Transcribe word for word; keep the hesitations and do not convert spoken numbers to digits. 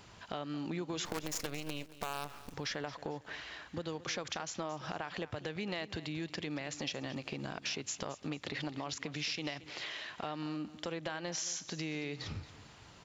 Um, v jugovzhodni Sloveniji pa bo še lahko, bodo še občasno rahle padavine, tudi jutri meje sneženja nekaj na šeststo metrih nadmorske višine. Um, torej danes tudi